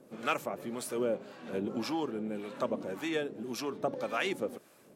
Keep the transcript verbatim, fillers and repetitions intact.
نرفع في مستوى الأجور للطبقة هذه، الأجور طبقة ضعيفة.